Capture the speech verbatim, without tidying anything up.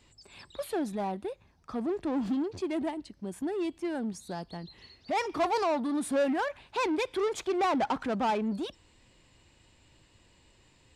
Bu sözler de kavun tohumunun çileden çıkmasına yetiyormuş zaten. Hem kavun olduğunu söylüyor hem de turunçgillerle akrabayım deyip